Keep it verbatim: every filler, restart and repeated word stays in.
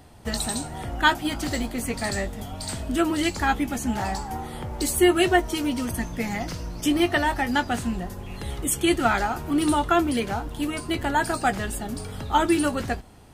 दर्शन काफी अच्छे तरीके से कर रहे थे, जो मुझे काफी पसंद आया। इससे वही बच्चे भी जुड़ सकते हैं जिन्हें कला करना पसंद है। इसके द्वारा उन्हें मौका मिलेगा कि वे अपने कला का प्रदर्शन और भी लोगों तक